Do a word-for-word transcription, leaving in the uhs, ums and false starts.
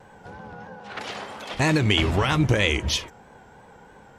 Enemy rampage.